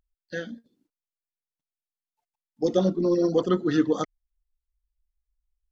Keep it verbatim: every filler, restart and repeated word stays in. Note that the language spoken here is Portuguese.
É, botar no, no, botar no currículo.